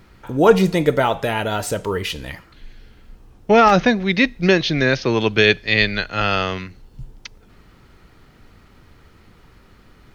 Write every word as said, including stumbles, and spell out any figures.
What did you think about that uh, separation there? Well, I think we did mention this a little bit in um,